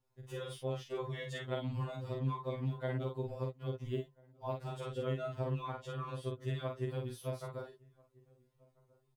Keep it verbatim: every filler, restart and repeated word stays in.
ସ୍ପଷ୍ଟ ହୁଏ ଯେ ବ୍ରାହ୍ମଣ ଧର୍ମ କର୍ମକାଣ୍ଡକୁ ମହତ୍ତ୍ୱ ଦିଏ, ଅଥଚ ଜୈନ ଧର୍ମ ଆଚରଣ ଶୁଦ୍ଧିରେ ଅଧିକ ବିଶ୍ୱାସ କରେ।